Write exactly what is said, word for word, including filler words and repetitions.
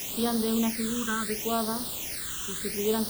de una figura adecuada, que se pudieran